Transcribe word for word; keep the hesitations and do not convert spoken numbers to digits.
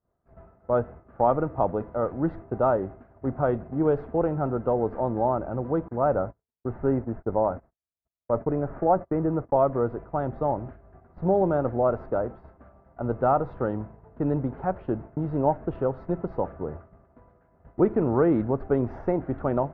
both private and public, are at risk today. We paid U S fourteen hundred dollars online and a week later received this device. By putting a slight bend in the fibre as it clamps on, a small amount of light escapes and the data stream can then be captured using off-the-shelf sniffer software. We can read what's being sent between